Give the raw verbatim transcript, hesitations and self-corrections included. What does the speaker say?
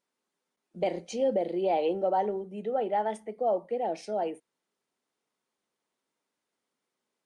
Bertsio berria egingo balu dirua irabazteko aukera osoa izango luke.